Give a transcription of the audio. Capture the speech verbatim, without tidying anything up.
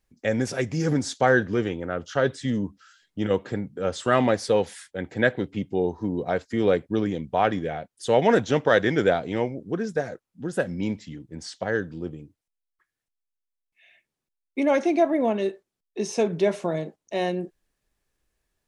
and this idea of inspired living. And I've tried to, you know, can uh, surround myself and connect with people who I feel like really embody that. So I want to jump right into that. You know, what is that? What does that mean to you? Inspired living. You know, I think everyone is, is so different. And